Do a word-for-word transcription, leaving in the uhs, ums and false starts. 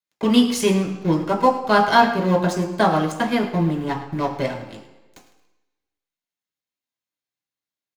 Niksin kultapokkaat arkiruokasi tavallista helpommin ja nopeammin.